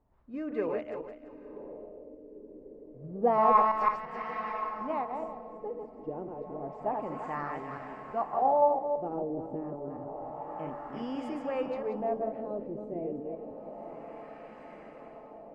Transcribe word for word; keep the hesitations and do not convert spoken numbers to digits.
You do it. That. Next, let's jump to our second sound, the all vowel sound. An easy way to remember how to say